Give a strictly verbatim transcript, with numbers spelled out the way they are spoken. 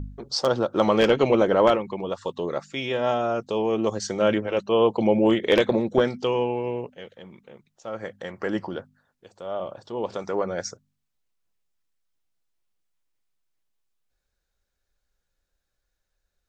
¿sabes? La, la manera como la grabaron, como la fotografía, todos los escenarios, era todo como muy, era como un cuento, en, en- en, ¿sabes? En película. Estaba, estuvo bastante buena esa.